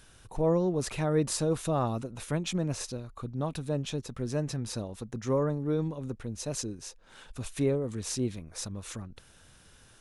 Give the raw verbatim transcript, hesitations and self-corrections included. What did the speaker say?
The quarrel was carried so far that the French minister could not venture to present himself at the drawing-room of the princesses for fear of receiving some affront.